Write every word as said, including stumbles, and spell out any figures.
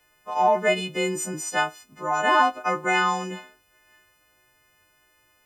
already been some stuff brought up around